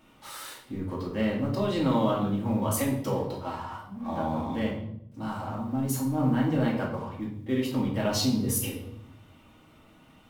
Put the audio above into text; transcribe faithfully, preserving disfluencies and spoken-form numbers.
いうことで、まあ、当時のあの日本は銭湯とかだったので、まああんまりそんなのないんじゃないかと言ってる人もいたらしいんですけど、